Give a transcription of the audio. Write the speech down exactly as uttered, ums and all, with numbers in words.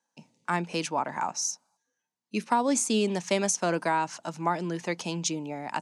I'm Paige Waterhouse. You've probably seen the famous photograph of Martin Luther King Junior at